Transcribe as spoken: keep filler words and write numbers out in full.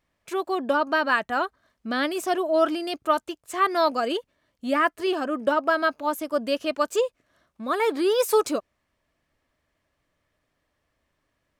मेट्रोको डब्बाबाट मानिसहरू ओर्लिने प्रतीक्षा नगरी यात्रीहरू डब्बामा पसेको देखेपछि मलाई रिस उठ्यो।